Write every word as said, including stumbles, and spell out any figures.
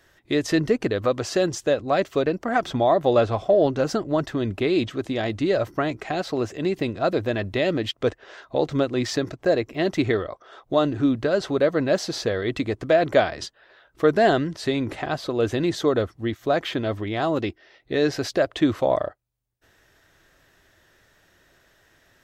It's indicative of a sense that Lightfoot, and perhaps Marvel as a whole, doesn't want to engage with the idea of Frank Castle as anything other than a damaged but ultimately sympathetic anti-hero, one who does whatever necessary to get the bad guys. For them, seeing Castle as any sort of reflection of reality is a step too far.